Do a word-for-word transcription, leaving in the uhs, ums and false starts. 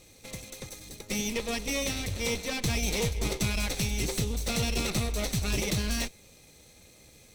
तीन बजे आके जगाई है पतारा की सूतल रहब खरिहान।